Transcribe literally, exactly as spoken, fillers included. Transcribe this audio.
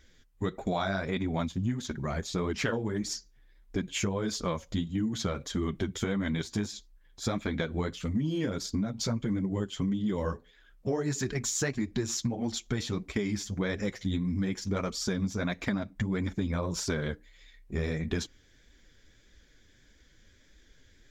require anyone to use it, right? So it's sure. always the choice of the user to determine, is this something that works for me, or is not something that works for me, or or is it exactly this small special case where it actually makes a lot of sense and I cannot do anything else uh, uh, in this.